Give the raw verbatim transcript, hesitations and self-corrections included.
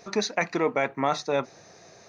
Circus Acrobat must have